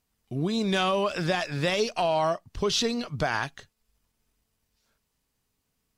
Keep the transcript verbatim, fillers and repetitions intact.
We know that they are pushing back